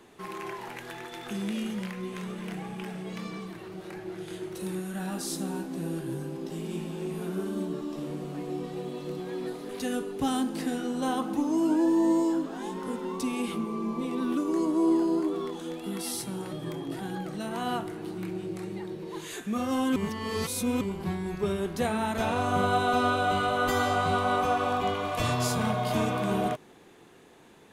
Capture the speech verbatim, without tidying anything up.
Ini terasa terhenti-henti depan kelabu pedih memilu, masa bukan lagi menusuk berdarah.